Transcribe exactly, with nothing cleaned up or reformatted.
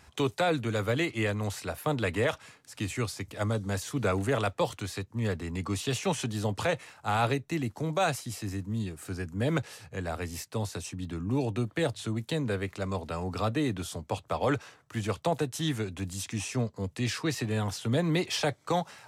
totale de la vallée et annonce la fin de la guerre. Ce qui est sûr, c'est qu'Ahmad Massoud a ouvert la porte cette nuit à des négociations, se disant prêt à arrêter les combats si ses ennemis faisaient de même. La résistance a subi de lourdes pertes ce week-end avec la mort d'un haut gradé et de son porte-parole. Plusieurs tentatives de discussion ont échoué ces dernières semaines, mais chaque camp